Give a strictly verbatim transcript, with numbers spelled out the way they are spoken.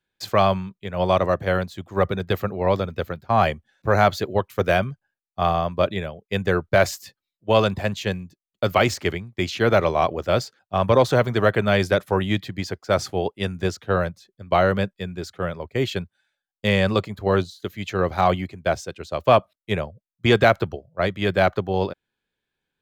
from, you know, a lot of our parents who grew up in a different world and a different time. Perhaps it worked for them, um, but, you know, in their best, well-intentioned advice giving, they share that a lot with us. Um, but also having to recognize that for you to be successful in this current environment, in this current location, and looking towards the future of how you can best set yourself up, you know, be adaptable, right? Be adaptable